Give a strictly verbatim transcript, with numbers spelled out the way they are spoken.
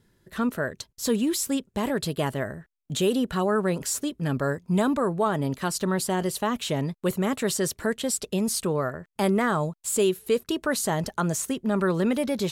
comfort, so you sleep better together. J D Power ranks Sleep Number number one in customer satisfaction with mattresses purchased in-store. And now, save fifty percent on the Sleep Number limited edition